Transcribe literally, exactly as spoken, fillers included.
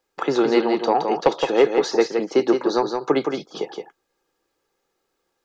emprisonné longtemps et torturé pour ses activités d'opposant politique.